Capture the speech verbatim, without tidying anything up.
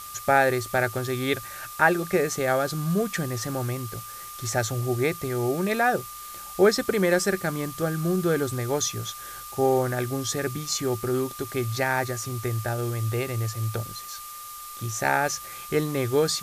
tus padres para conseguir algo que deseabas mucho en ese momento, quizás un juguete o un helado, o ese primer acercamiento al mundo de los negocios con algún servicio o producto que ya hayas intentado vender en ese entonces. Quizás el negocio